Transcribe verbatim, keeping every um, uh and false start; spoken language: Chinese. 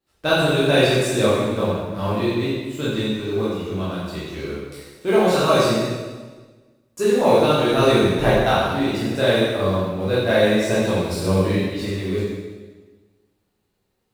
单纯就带一些治疗运动，然后就诶瞬间这个问题就慢慢解决了。所以让我想到以前这句话，我当时觉得它有点太大，因为以前在呃我在待三重的时候，就以前有个